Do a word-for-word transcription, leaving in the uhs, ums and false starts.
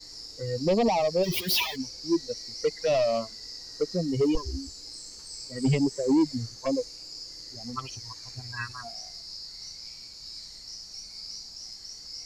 اللغة العربية الفصحى المفروض، بس الفكرة الفكرة إن هي إيه؟ يعني هي بتأيدني غلط. يعني أنا مش المفروض إن أنا